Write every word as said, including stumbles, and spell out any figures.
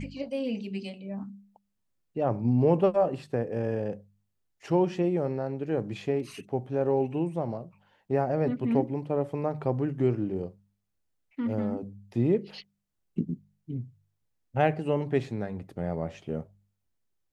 fikri değil gibi geliyor. Ya moda işte e, çoğu şeyi yönlendiriyor. Bir şey popüler olduğu zaman ya Hı evet bu hı, toplum tarafından kabul görülüyor hı e, hı. deyip herkes onun peşinden gitmeye başlıyor.